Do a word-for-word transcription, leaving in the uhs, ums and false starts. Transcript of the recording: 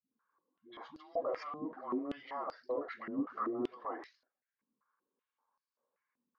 Estuvo casado con una hija del actor español Fernando Reyes.